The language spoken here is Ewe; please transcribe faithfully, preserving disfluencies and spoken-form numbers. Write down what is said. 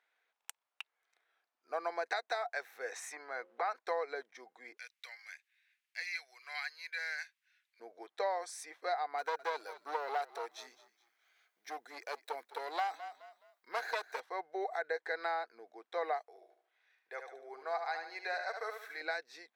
Nɔnɔmetata eve si me gbãtɔ le dzogoe etɔ̃ me eye wònɔ anyi ɖe nogotɔ si ƒe amadede le blɔ la tɔ dzi. Dzogoe etɔ̃tɔ la mexe teƒe bo aɖeke na nogotɔ la o, ɖeko wònɔ anyi ɖe eƒe fli la dzi.